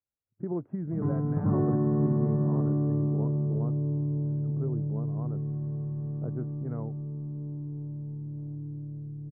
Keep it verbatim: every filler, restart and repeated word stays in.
People accuse me of that now, but it's just me being honest, being blunt, blunt, just completely blunt honest. I just, you know,